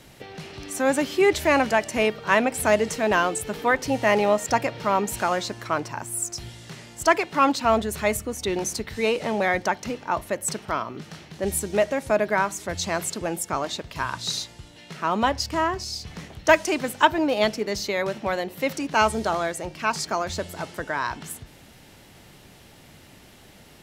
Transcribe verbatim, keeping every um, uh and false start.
So as a huge fan of duct tape, I'm excited to announce the fourteenth Annual Stuck at Prom Scholarship Contest. Stuck at Prom challenges high school students to create and wear duct tape outfits to prom, then submit their photographs for a chance to win scholarship cash. How much cash? Duct tape is upping the ante this year with more than fifty thousand dollars in cash scholarships up for grabs.